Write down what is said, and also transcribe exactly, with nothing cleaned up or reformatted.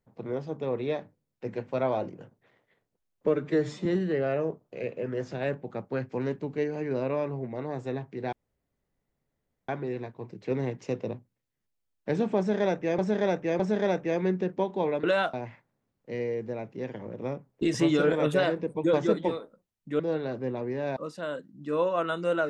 poner esa teoría de que fuera válida. Porque si ellos llegaron eh, en esa época, pues ponle tú que ellos ayudaron a los humanos a hacer las pirámides, las construcciones, etcétera. Eso fue hace relativamente, hace relativamente, hace relativamente poco, hablando de Hola. la, eh, de la Tierra, ¿verdad? Y Fue sí, hace yo, o sea, relativamente poco, yo, hace yo, poco yo, yo, de la, de la vida. o sea, yo hablando de la